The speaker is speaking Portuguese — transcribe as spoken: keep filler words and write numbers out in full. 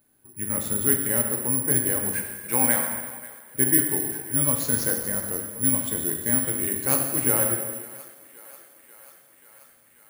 de mil novecentos e oitenta, quando perdemos John Lennon. The Beatles, mil novecentos e setenta a mil novecentos e oitenta, de Ricardo Pugliari,